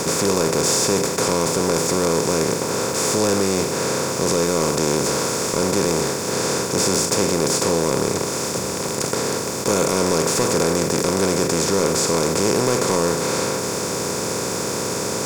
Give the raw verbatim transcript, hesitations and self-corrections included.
I feel like a sick cough in my throat, like phlegmy. I was like, oh dude, I'm getting, this is taking its toll on me. But I'm like, fuck it, I need the, I'm gonna get these drugs. So I get in my car,